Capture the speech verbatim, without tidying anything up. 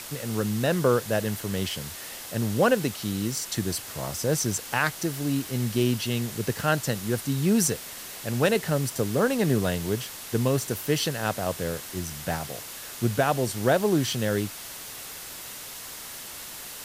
and remember that information. And one of the keys to this process is actively engaging with the content. You have to use it. And when it comes to learning a new language, the most efficient app out there is Babbel. With Babbel's revolutionary